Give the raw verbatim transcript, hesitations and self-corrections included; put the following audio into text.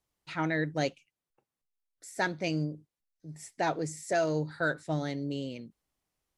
encountered like something that was so hurtful and mean.